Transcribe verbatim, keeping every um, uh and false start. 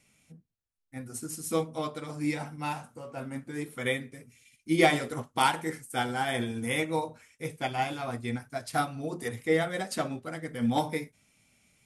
Entonces esos son otros días más totalmente diferentes. Y hay otros parques, está la del Lego, está la de la ballena, está Chamú. Tienes que ir a ver a Chamú para que te mojes.